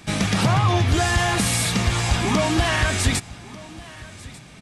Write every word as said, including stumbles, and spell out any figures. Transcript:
Hopeless romantic